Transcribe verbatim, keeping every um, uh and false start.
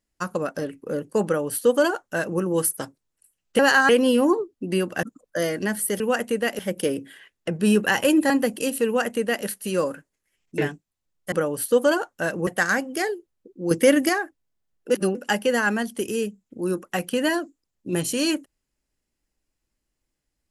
العقبة الكبرى والصغرى آه، والوسطى. بقى تاني يوم بيبقى آه، نفس الوقت ده الحكاية، بيبقى انت عندك ايه في الوقت ده اختيار، يعني الكبرى والصغرى آه، وتعجل وترجع، ويبقى كده عملت ايه، ويبقى كده مشيت